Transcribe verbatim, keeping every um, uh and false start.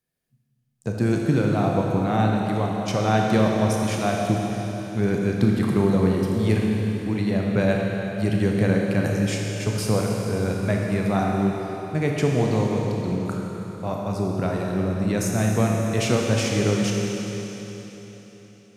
Tehát ő külön lábakon áll, neki van családja, azt is látjuk, tudjuk róla, hogy egy ír úriember, ír gyökerekkel, ez is sokszor megnyilvánul, meg egy csomó dolgot tudunk az óbrájáról a díjasznányban, és a meséről is